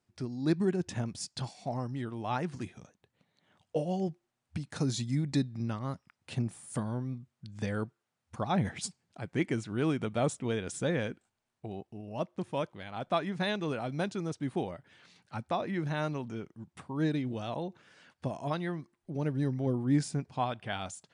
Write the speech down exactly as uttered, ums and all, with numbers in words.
deliberate attempts to harm your livelihood, all because you did not confirm their priors, I think is really the best way to say it. Well, what the fuck, man? I thought you've handled it. I've mentioned this before. I thought you've handled it pretty well, but on your one of your more recent podcasts,